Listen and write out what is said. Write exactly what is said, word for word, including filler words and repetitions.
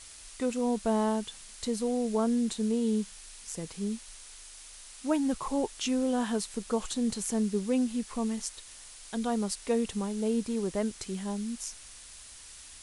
"Good or bad, 'tis all one to me," said he. "When the court jeweller has forgotten to send the ring he promised, and I must go to my lady with empty hands."